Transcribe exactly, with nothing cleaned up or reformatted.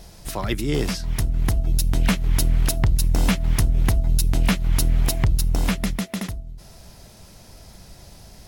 five years.